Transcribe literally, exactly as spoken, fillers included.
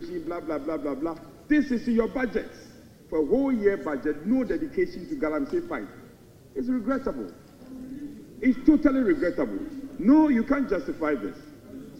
blah, blah, blah, blah, blah. This is in your budget. For a whole year budget, no dedication to Ghana, say fine. It's regrettable. It's totally regrettable. No, you can't justify this.